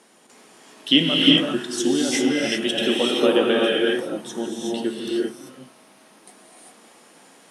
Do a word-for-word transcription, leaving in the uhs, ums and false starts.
Genmanipuliertes Soja spielt eine wichtige Rolle bei der weltweiten Produktion von Tierfleisch.